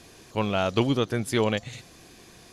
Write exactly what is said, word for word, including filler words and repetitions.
con la dovuta attenzione